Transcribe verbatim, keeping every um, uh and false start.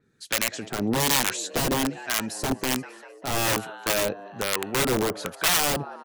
spend extra time learning or studying um, something of the, the Word or works of God,